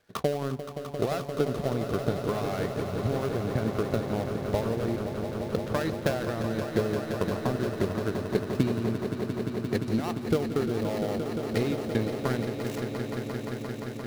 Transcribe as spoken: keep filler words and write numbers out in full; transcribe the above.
Corn, less than twenty percent dry, and more than ten percent malted barley. The price tag on this goes from one hundred to one hundred fifteen. It's not filtered at all, aged in French